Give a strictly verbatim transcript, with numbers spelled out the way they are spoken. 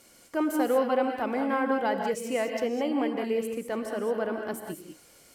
कं सरोवरं तमिळुनाडुराज्यस्य चेन्नैमण्डले स्थितं सरोवरम् अस्ति।